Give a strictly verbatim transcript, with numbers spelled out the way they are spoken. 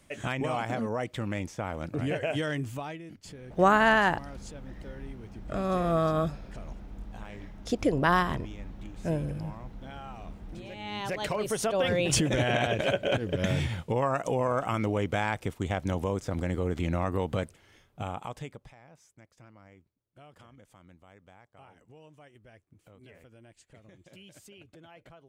I know well, I have a right to remain silent. Right? You're, you're invited to tomorrow at seven thirty with your birthday cuddle. คิดถึงบ้าน Yeah, is that code for something? Too bad. Too bad. Or, or on the way back, if we have no votes, I'm going to go to the inaugural. But uh, I'll take a pass next time I okay. come. If I'm invited back, I'll... All right, we'll invite you back okay. for the next cuddle. D C, deny cuddle.